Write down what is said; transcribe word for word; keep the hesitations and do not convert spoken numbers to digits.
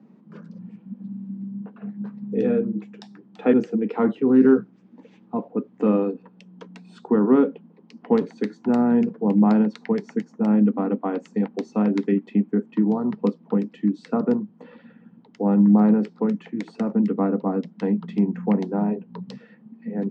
and type this in the calculator. I'll put the square root, zero point six nine, one minus zero point six nine divided by a sample size of eighteen fifty-one plus zero point two seven, one minus zero point two seven divided by nineteen twenty-nine, and